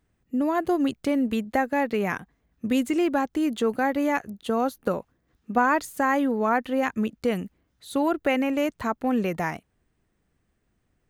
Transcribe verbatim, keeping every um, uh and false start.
ᱱᱚᱣᱟ ᱫᱚ ᱢᱤᱫᱴᱟᱝ ᱵᱤᱨᱫᱟᱹᱜᱟᱲ ᱨᱮᱭᱟᱜ ᱵᱤᱡᱽᱞᱤ ᱵᱟᱹᱛᱤ ᱡᱳᱜᱟᱲ ᱨᱮᱭᱟᱜ ᱡᱚᱥ ᱫᱚ ᱵᱟᱨ ᱥᱟᱭ ᱳᱣᱟᱴ ᱨᱮᱭᱟᱜ ᱢᱤᱫᱴᱟᱝ ᱥᱳᱨᱚ ᱯᱮᱱᱮᱞ ᱮ ᱛᱷᱟᱯᱚᱱ ᱞᱮᱫᱟᱭ ᱾